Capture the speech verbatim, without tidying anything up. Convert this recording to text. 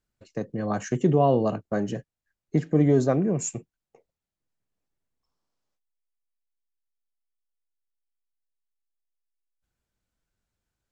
hareket etmeye başlıyor ki doğal olarak bence. Hiç böyle gözlemliyor musun?